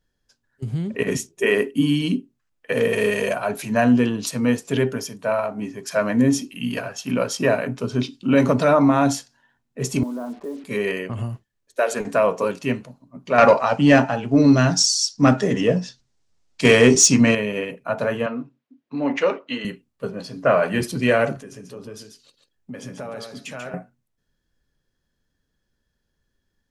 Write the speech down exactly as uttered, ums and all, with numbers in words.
Ujú. Este, y eh, al final del semestre presentaba mis exámenes y así lo hacía. Entonces lo encontraba más estimulante que Ajá. estar sentado todo el tiempo. Claro, había algunas materias que sí me atraían mucho y pues me sentaba. Yo estudié artes, entonces me sentaba a escuchar